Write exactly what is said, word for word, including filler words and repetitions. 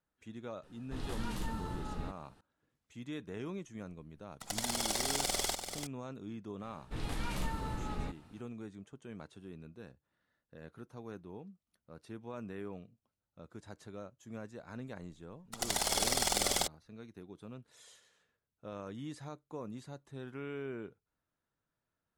비리가 있는지 없는지는 모르겠으나 비리의 내용이 중요한 겁니다. 비리를 폭로한 의도나 취지 이런 거에 지금 초점이 맞춰져 있는데 에, 그렇다고 해도 어, 제보한 내용 어, 그 자체가 중요하지 않은 게 아니죠. 그 내용이 중요하다 생각이 되고 저는 어, 이 사건, 이 사태를